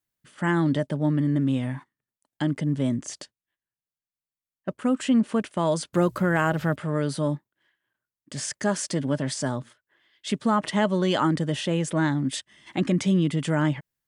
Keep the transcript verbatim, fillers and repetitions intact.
frowned at the woman in the mirror, unconvinced. Approaching footfalls broke her out of her perusal. Disgusted with herself, she plopped heavily onto the chaise lounge and continued to dry